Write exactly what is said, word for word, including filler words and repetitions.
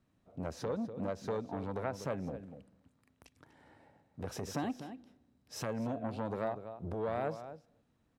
Naasson, Naasson engendra Salmon. Verset cinq, Salmon engendra Boaz,